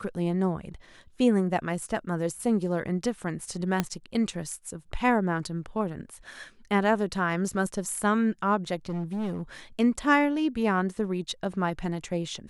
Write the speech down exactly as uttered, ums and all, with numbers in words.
secretly annoyed, feeling that my stepmother's singular indifference to domestic interests of paramount importance at other times must have some object in view entirely beyond the reach of my penetration.